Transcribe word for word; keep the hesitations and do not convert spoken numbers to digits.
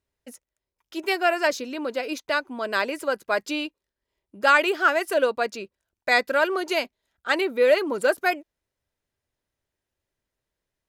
कितें गरज आशिल्ली म्हज्या इश्टांक मनालीच वचपाची? गाडी हांवें चलोवपाची, पॅत्रॉल म्हजें, आनी वेळय म्हजोच पॅड